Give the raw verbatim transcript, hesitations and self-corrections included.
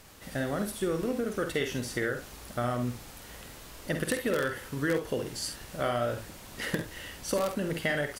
And I wanted to do a little bit of rotations here. Um, in particular, real pulleys. Uh, so often in mechanics,